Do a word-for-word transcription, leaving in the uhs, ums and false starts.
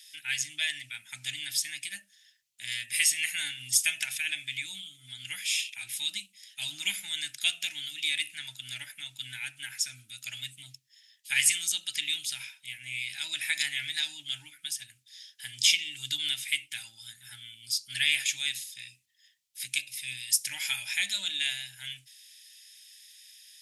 عايزين بقى نبقى محضرين نفسنا كده بحيث ان احنا نستمتع فعلا باليوم وما نروحش على الفاضي، او نروح ونتقدر ونقول يا ريتنا ما كنا رحنا وكنا قعدنا احسن بكرامتنا. فعايزين نظبط اليوم صح. يعني اول حاجه هنعملها اول ما نروح مثلا هنشيل هدومنا في حته، او هنريح شويه في في, في استراحه او حاجه، ولا هن